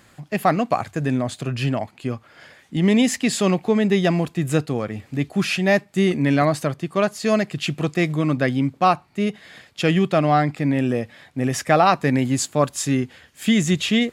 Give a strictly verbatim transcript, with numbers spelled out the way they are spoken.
e fanno parte del nostro ginocchio. I menischi sono come degli ammortizzatori, dei cuscinetti nella nostra articolazione che ci proteggono dagli impatti, ci aiutano anche nelle, nelle scalate, negli sforzi fisici